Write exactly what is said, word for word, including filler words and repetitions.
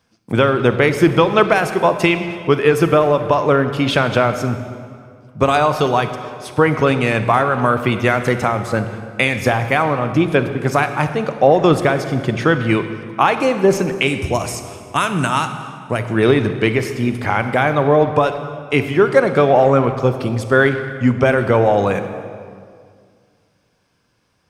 They're, they're basically building their basketball team with Isabella Butler and Keyshawn Johnson. But I also liked sprinkling in Byron Murphy, Deontay Thompson, and Zach Allen on defense because I, I think all those guys can contribute. I gave this an A plus. I'm not like really the biggest Steve Kahn guy in the world, but if you're going to go all in with Cliff Kingsbury, you better go all in.